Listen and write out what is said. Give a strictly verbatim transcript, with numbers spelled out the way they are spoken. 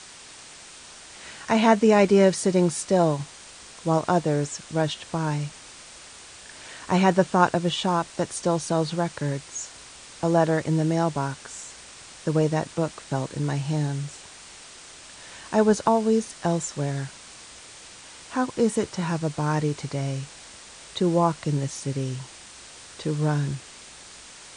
I had the idea of sitting still while others rushed by. I had the thought of a shop that still sells records, a letter in the mailbox, the way that book felt in my hands. I was always elsewhere. How is it to have a body today, to walk in this city, to run?